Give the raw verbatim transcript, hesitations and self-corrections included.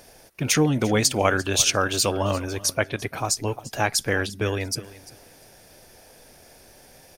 Controlling the wastewater discharges alone is expected to cost local taxpayers billions of dollars.